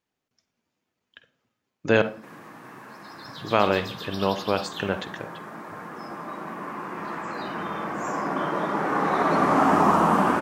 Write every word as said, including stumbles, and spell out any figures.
They are Valley in northwest Connecticut.